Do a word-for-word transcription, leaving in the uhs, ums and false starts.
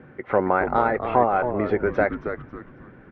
from my iPod music that's actually